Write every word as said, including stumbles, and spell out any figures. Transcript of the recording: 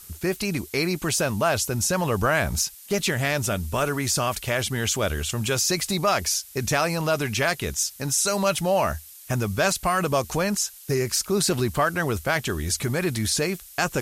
fifty to eighty percent less than similar brands. Get your hands on buttery soft cashmere sweaters from just sixty bucks, Italian leather jackets, and so much more. And the best part about Quince, they exclusively partner with factories committed to safe, ethical,